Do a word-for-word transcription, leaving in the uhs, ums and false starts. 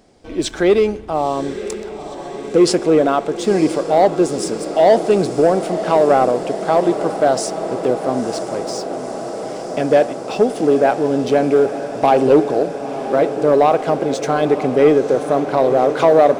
Is creating um, basically an opportunity for all businesses, all things born from Colorado, to proudly profess that they're from this place. And that hopefully that will engender buy local, right? There are a lot of companies trying to convey that they're from Colorado. Colorado